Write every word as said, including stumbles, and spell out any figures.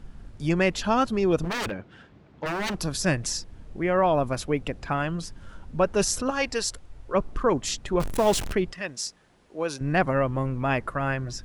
You may charge me with murder, or want of sense. We are all of us weak at times, but the slightest approach to a false pretense was never among my crimes.